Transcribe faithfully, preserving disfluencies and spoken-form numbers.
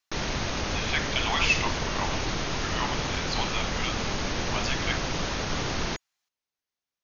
Defekte Leuchtstoffröhren gehören in Sondermüll, weil sie